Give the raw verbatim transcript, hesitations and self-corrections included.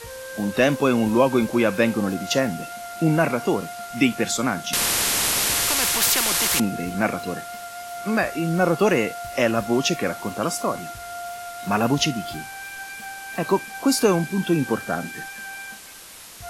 Un tempo e un luogo in cui avvengono le vicende, un narratore, dei personaggi. Come possiamo definire il narratore? Beh, il narratore è la voce che racconta la storia. Ma la voce di chi? Ecco, questo è un punto importante.